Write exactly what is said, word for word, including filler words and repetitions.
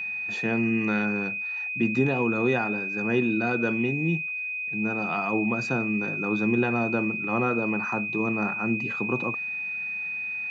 عشان آه، بيديني أولوية على زمايلي اللي أقدم مني. إن أنا أو مثلا لو زميلي أنا أقدم، لو أنا أقدم من حد وأنا عندي خبرات أكتر